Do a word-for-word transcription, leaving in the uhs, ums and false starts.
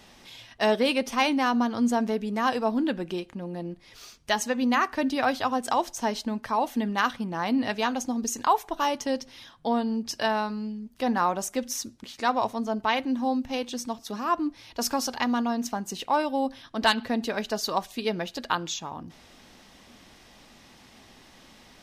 Äh, rege Teilnahme an unserem Webinar über Hundebegegnungen. Das Webinar könnt ihr euch auch als Aufzeichnung kaufen im Nachhinein. Äh, wir haben das noch ein bisschen aufbereitet und ähm, genau, das gibt's, ich glaube, auf unseren beiden Homepages noch zu haben. Das kostet einmal neunundzwanzig Euro und dann könnt ihr euch das so oft wie ihr möchtet anschauen.